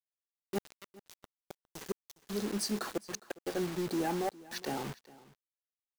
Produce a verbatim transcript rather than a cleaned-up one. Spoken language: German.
und Synchronisieren Lydia Morgenstern.